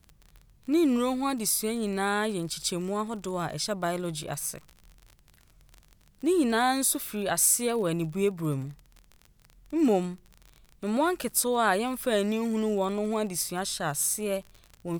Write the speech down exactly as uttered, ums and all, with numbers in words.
Ne nnuro ho adesua nyinaa yɛ nkyekyɛmu ahodoɔ a ɛhyɛ biology ase. Ne nyinaa nso firi aseɛ wɔ anibuebere mu. Mmom, mmoa nketewa a yɛmfa ani nhunu wɔn ho adesua hyɛ aseɛ wɔ